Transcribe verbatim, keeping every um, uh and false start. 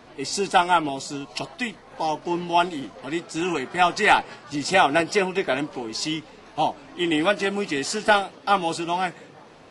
视障按摩师绝对包君满意，互你值回票价，而且哦，咱政府咧甲咱培师，哦，因为阮这每一个视障按摩师拢爱